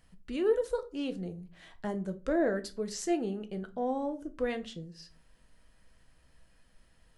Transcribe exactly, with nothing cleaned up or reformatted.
beautiful evening, and the birds were singing in all the branches.